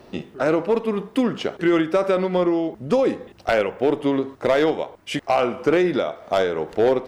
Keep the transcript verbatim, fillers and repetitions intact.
Aeroportul Tulcea. Prioritatea numărul doi, aeroportul Craiova. Și al treilea aeroport